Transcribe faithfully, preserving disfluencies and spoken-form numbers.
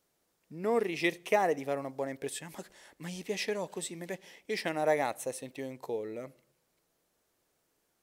Non ricercare di fare una buona impressione. Ma, ma gli piacerò così? Mi pi- Io c'ho una ragazza che sentivo in call,